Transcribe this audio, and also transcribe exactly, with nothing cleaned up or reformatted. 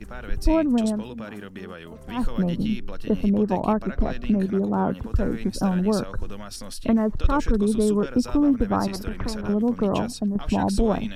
Pár vecí, čo spolupári robievajú. Výchova detí, platenie hypotéky, paragliding, nakupovanie potravín, staranie sa o chod domácnosti. Toto všetko sú super zábavné veci, s ktorými sa dá vyplniť čas. Avšak sú aj iné